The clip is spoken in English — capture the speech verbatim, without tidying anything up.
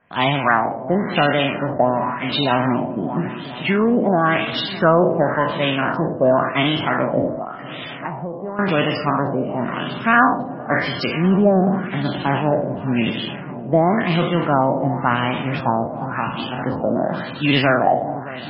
I have been starting to work in two thousand eighteen. You want so purposely not to feel any part of it. I hope you enjoy this conversation on how artistic media and the pleasure of community. Then I hope you'll go and buy yourself a copy of this dinner. You deserve it.